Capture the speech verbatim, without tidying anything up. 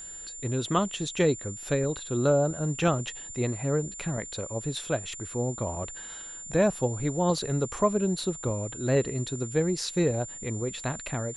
Inasmuch as Jacob failed to learn and judge the inherent character of his flesh before God, therefore he was in the providence of God led into the very sphere in which that character